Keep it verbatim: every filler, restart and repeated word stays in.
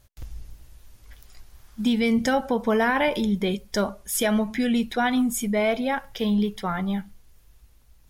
Diventò popolare il detto "Siamo più lituani in Siberia che in Lituania".